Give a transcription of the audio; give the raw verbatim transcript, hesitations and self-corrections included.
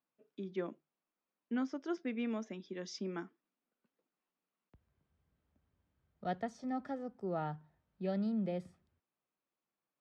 Y yo, nosotros vivimos en Hiroshima. 私の家族はよにんです。